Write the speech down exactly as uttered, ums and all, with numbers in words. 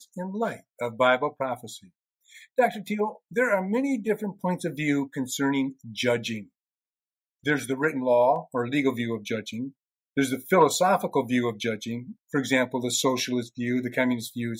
in light of Bible prophecy. Doctor Thiel, there are many different points of view concerning judging. There's the written law or legal view of judging. There's the philosophical view of judging. For example, the socialist view, the communist view,